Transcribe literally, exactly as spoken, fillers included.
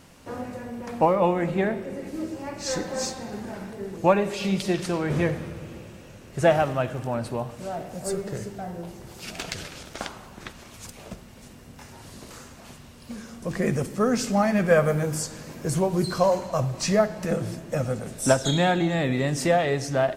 Or over here? What if she sits over here? Because I have a microphone as well. Right, that's okay. Okay, the first line of evidence is what we call objective evidence. La primera línea de evidencia es la